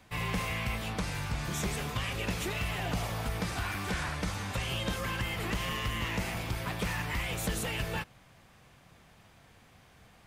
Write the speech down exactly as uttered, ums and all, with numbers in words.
She's a man gonna kill. I got Vina running high. I got aces in my